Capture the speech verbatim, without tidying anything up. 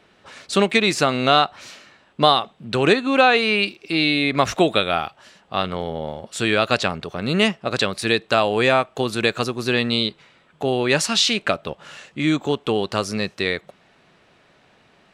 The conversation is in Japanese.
そのケリーさんが、まあ、どれぐらい、まあ、福岡があのそういう赤ちゃんとかにね、赤ちゃんを連れた親子連れ家族連れにこう優しいかということを尋ねて、